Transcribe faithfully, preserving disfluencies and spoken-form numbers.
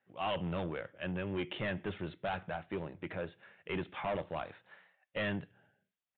out of nowhere, and then we can't disrespect that feeling because it is part of life. And